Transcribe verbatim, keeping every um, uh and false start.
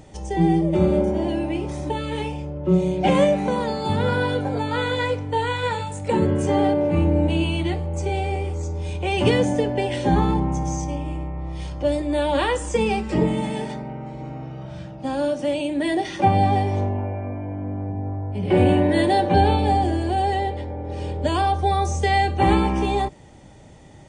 To every fight, if a love like that's got to bring me to tears. It used to be hard to see, but now I see it clear. Love ain't meant to hurt, it ain't meant to burn. Love won't stay back in.